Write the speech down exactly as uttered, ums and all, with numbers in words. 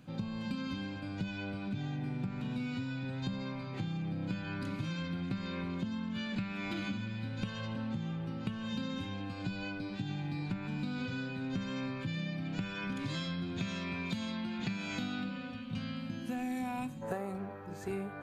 There are things you